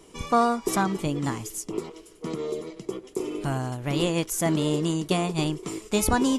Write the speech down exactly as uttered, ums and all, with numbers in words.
for something nice. Hooray, it's a mini game. This one needs